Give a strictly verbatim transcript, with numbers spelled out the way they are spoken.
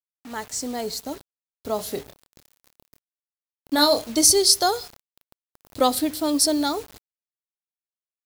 maximize the profit. Now this is the profit function now.